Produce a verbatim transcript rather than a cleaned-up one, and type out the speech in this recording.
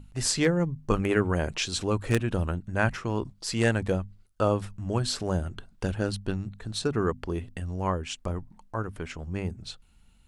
The Sierra Bonita Ranch is located on a natural ciénaga of moist land that has been considerably enlarged by artificial means.